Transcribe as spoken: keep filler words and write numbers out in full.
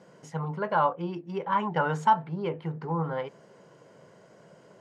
Isso é muito legal. E e ah, então, eu sabia que o Duna